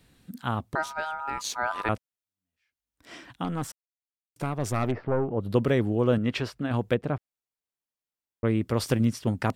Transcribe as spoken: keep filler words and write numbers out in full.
a Anna sa stáva závislou od dobrej vôle nečestného Petra, ktorý prostredníctvom kap